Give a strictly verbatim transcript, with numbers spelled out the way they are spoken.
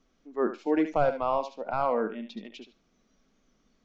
convert forty-five miles per hour into inches